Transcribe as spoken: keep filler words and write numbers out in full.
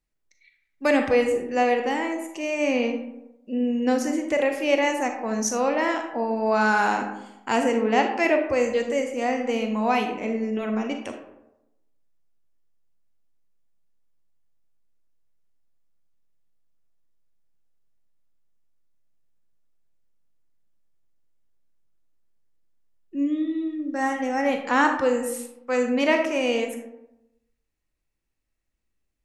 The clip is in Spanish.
Bueno, pues la verdad es que no sé si te refieras a consola o a, a celular, pero pues yo te decía el de mobile, el normalito. Mm, vale, vale. Ah, pues, pues mira que